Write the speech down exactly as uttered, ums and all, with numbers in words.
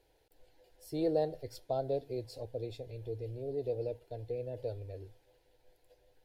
SeaLand expanded its operation into the newly developed container terminal.